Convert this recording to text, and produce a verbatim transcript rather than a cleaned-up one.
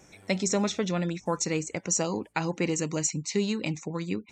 Thank you so much for joining me for today's episode. I hope it is a blessing to you and for you.